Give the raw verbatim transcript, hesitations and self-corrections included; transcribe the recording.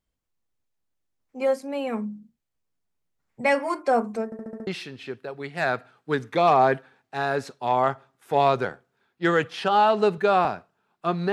Dios mío. The good doctor. Relationship that we have with God as our Father. You're a child of God. A